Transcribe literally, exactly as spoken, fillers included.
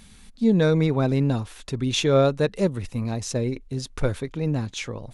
You know me well enough to be sure that everything I say is perfectly natural.